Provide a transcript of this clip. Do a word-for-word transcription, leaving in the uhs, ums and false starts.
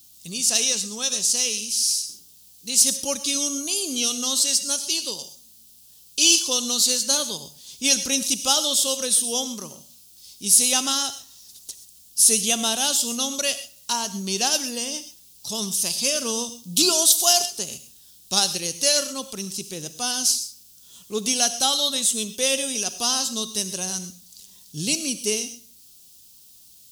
En Isaías nueve seis dice, porque un niño nos es nacido, hijo nos es dado, y el principado sobre su hombro, y se llama, se llamará su nombre admirable, consejero, Dios fuerte, Padre eterno, príncipe de paz. Lo dilatado de su imperio y la paz no tendrán límite